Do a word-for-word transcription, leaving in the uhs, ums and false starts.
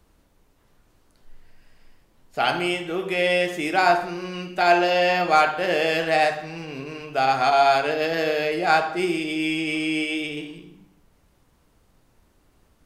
සමිඳුගේ සිරස් තල වට රැත් දහර යති